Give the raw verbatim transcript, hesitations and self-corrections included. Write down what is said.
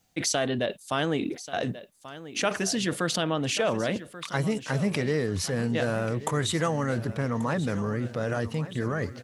excited that finally excited that finally Chuck, this is your first time on the show, right? I think I think it is. And yeah. uh, of course you don't want to depend on my memory, but I think you're right.